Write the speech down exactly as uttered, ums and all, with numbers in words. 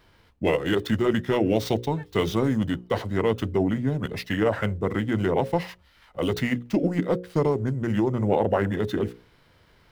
ويأتي ذلك وسط تزايد التحذيرات الدولية من اجتياح بري لرفح التي تؤوي أكثر من مليون وأربعمائة ألف